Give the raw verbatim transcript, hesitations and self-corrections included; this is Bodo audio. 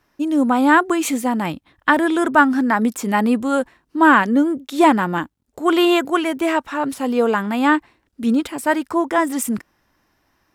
इनोमाया बैसो जानाय आरो लोरबां होन्ना मिथिनानैबो मा नों गिया नामा गले गले देहा फाहामसालियाव लांनाया बिनि थासारिखौ गाज्रिसिन